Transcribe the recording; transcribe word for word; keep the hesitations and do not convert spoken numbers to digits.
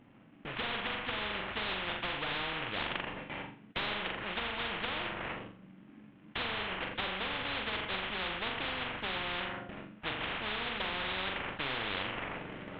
does its own thing around them. And the result is a movie that if you're looking for the true Mario experience,